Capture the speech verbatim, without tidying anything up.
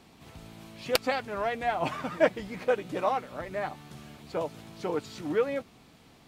Shit's happening right now. You got to get on it right now. So, so it's really important.